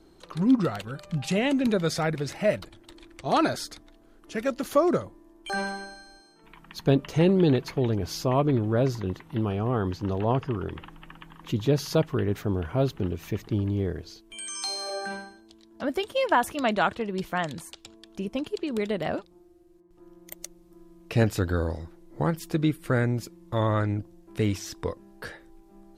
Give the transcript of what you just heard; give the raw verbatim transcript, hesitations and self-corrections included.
screwdriver jammed into the side of his head. Honest. Check out the photo. Spent ten minutes holding a sobbing resident in my arms in the locker room. She just separated from her husband of fifteen years. I'm thinking of asking my doctor to be friends. Do you think he'd be weirded out? Cancer girl wants to be friends on Facebook.